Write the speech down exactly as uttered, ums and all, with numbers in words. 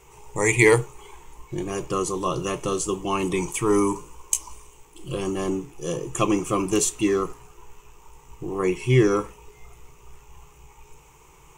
right here, and that does a lot. That does the winding through, and then uh, coming from this gear right here,